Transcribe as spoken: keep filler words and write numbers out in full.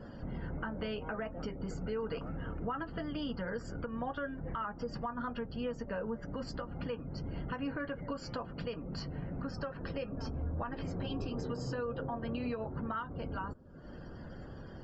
and they erected this building. One of the leaders, the modern artist one hundred years ago, was Gustav Klimt. Have you heard of Gustav Klimt? Gustav Klimt, one of his paintings was sold on the New York market last